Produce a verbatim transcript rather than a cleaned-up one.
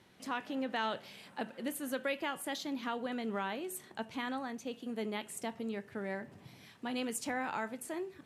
Talking about, uh, this is a breakout session, How Women Rise, a panel on taking the next step in your career. My name is Tara Arvidsson.